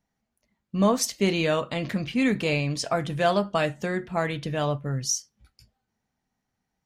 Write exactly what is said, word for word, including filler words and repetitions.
Most video and computer games are developed by third-party developers.